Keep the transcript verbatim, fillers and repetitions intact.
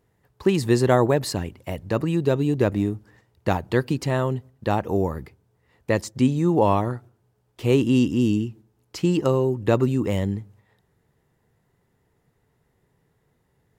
Please visit our website at w w w dot durkeetown dot org. That's D U R K E E T O W N